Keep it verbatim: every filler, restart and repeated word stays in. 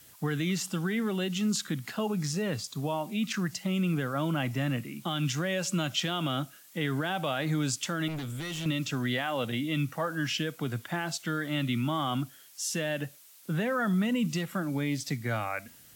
where these three religions could coexist while each retaining their own identity. Andreas Nachama, a rabbi who is turning the vision into reality in partnership with a pastor and imam, said, "There are many different ways to God.